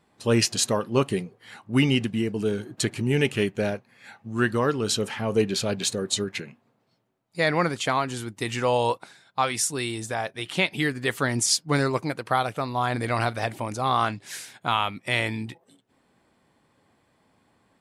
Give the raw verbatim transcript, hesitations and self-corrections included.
place to start looking. We need to be able to, to communicate that regardless of how they decide to start searching. Yeah, and one of the challenges with digital, obviously, is that they can't hear the difference when they're looking at the product online and they don't have the headphones on. Um, and